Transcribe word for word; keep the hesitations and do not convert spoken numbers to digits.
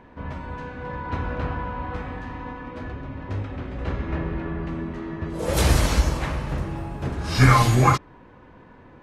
Now what?